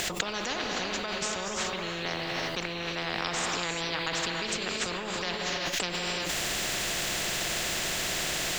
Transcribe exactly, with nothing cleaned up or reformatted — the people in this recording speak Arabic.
الفطانه ده ما كانوش بقى بيصوروا في ال في ال يعني في البيت اللي في الروف ده، كان